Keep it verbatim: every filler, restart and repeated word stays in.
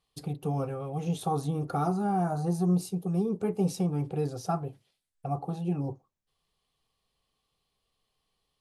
escritório. Hoje, sozinho em casa, às vezes eu me sinto nem pertencendo à empresa, sabe? É uma coisa de louco.